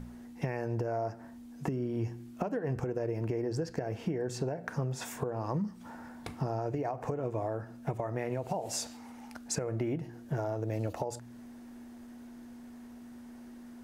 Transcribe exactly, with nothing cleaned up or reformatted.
And uh, the other input of that AND gate is this guy here, so that comes from uh, the output of our, of our manual pulse. So indeed, uh, the manual pulse